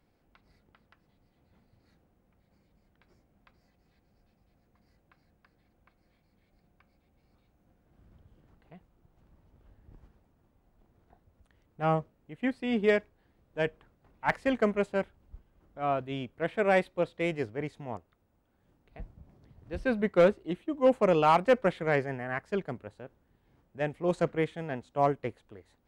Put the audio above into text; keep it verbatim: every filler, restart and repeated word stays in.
Okay. Now, if you see here that axial compressor, uh, the pressure rise per stage is very small. Okay. This is because if you go for a larger pressure rise in an axial compressor, then flow separation and stall takes place.